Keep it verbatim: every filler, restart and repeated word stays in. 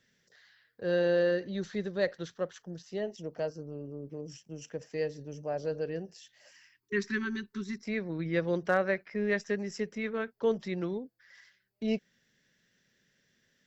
Uh, e o feedback dos próprios comerciantes, no caso do, do, dos, dos cafés e dos bares aderentes, é extremamente positivo, e a vontade é que esta iniciativa continue e